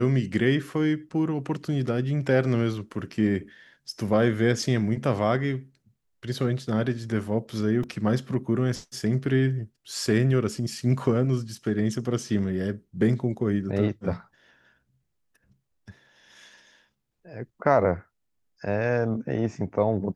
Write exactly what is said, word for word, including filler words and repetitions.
Eu migrei foi por oportunidade interna mesmo, porque se tu vai ver assim, é muita vaga e principalmente na área de DevOps aí, o que mais procuram é sempre sênior, assim, cinco anos de experiência para cima, e é bem concorrido Eita. também. É, cara, é, é isso então. Vou